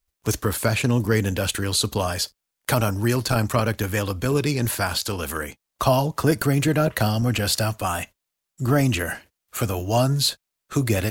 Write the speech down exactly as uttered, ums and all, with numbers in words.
with professional-grade industrial supplies. Count on real-time product availability and fast delivery. Call, click Grainger dot com, or just stop by. Grainger, for the ones who get it